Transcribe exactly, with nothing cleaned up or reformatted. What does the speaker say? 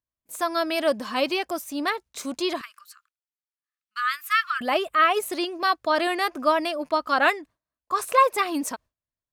सँग मेरो धैर्यको सीमा छुटिरहेको छ। भान्साघरलाई आइस रिङ्कमा परिणत गर्ने उपकरण कसलाई चाहिन्छ?